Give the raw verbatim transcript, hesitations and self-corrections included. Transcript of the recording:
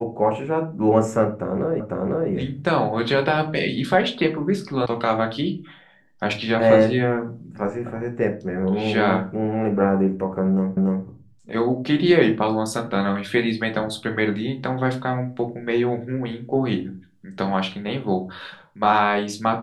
O Costa já, Luan Santana e Tana aí. Então, eu já tava. pe- E faz tempo, viu, que o Luan tocava aqui. Acho que já É, fazia. fazia, fazia tempo mesmo. Eu não, não, Já. não lembrava dele tocando, não, não. Eu queria ir para Luan Santana. Infelizmente é um dos primeiros dias, então vai ficar um pouco meio ruim corrido. Então acho que nem vou. Mas